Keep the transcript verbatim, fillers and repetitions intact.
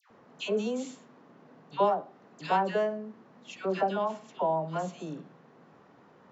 Denise bought Garden Stroganoff for Mercy.